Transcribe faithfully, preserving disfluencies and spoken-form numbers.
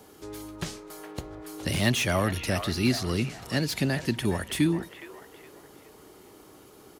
The hand shower detaches easily and is connected to our two